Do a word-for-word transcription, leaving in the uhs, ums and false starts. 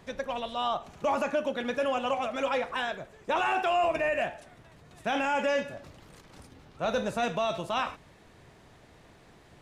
اتكلوا على الله، روحوا ذاكركم كلمتين ولا روحوا اعملوا اي حاجه. يلا انت قوم من هنا. استنى هادي انت. ده ابن سايب باطو صح؟